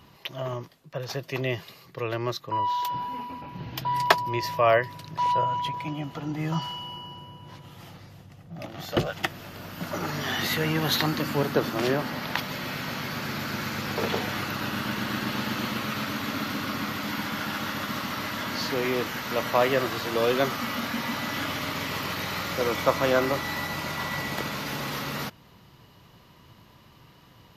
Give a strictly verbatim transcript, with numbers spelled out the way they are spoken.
Um, parece tiene problemas con los misfire. Está chiquillo prendido. Vamos a ver. Se oye bastante fuerte el sonido. Se oye la falla, no sé si lo oigan, pero está fallando.